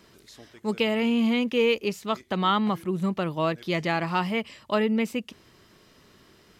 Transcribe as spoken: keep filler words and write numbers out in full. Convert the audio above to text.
वो कह रहे हैं कि इस वक्त तमाम मफरूज़ों पर गौर किया जा रहा है और इनमें से